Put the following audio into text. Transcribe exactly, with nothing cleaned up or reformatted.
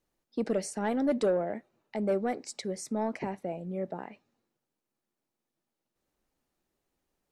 He put a sign on the door, and they went to a small cafe nearby.